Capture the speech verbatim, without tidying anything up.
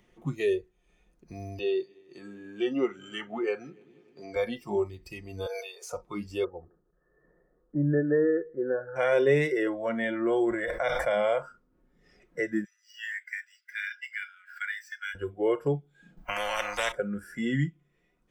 kuke nde leñol lebu en ngari to ne teminande sappo e jeegom. Inele ina haale e wone lowre aka eɗen jiya kadi kaaligal faraysenajo goto mo andaka no feewi